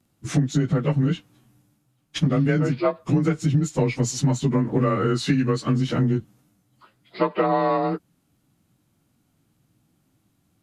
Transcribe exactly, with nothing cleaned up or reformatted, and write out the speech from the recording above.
funktioniert halt doch nicht. Und dann werden ja, sie glaub, grundsätzlich misstrauisch, was das Mastodon oder äh, Fediverse an sich angeht. Ich glaube, da